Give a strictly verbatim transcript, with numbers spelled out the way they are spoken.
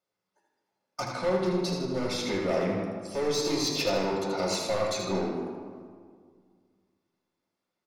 According to the nursery rhyme, Thursday's child has far to go.